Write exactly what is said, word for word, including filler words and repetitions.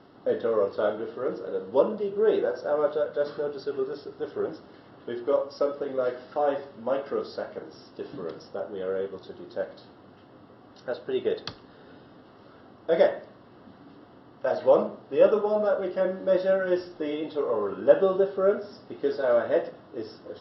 interval time difference, and at one degree, that's our just noticeable difference, we've got something like five microseconds difference that we are able to detect. That's pretty good. Okay, that's one. The other one that we can measure is the interoral level difference, because our head is